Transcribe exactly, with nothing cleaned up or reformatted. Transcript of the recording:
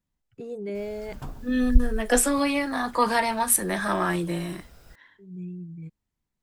いいね。うん、なんかそういうの憧れますね、ハワイで。いいね、いいね。